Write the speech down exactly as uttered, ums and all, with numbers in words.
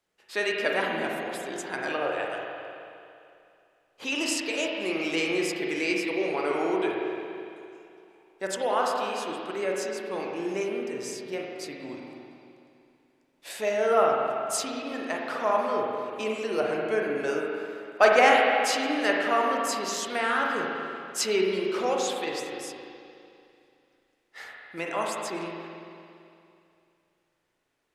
slet ikke kan være med at forestille sig, at han allerede er der. Hele skabningen længes, kan vi læse i Romerne otte. Jeg tror også, at Jesus på det her tidspunkt længtes hjem til Gud. Fader, timen er kommet, indleder han bønnen med. Og ja, timen er kommet til smerte, til min korsfæstelse, men også til